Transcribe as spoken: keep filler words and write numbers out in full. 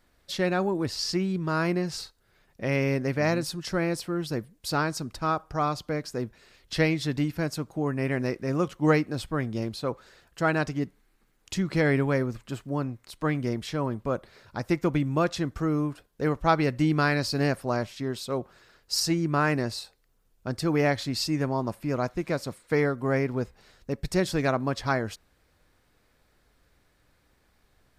Shane, I went with C minus, and they've added some transfers. They've signed some top prospects. They've changed the defensive coordinator, and they, they looked great in the spring game. So try not to get too carried away with just one spring game showing, but I think they'll be much improved. They were probably a D minus and F last year, so C minus until we actually see them on the field. I think that's a fair grade with they potentially got a much higher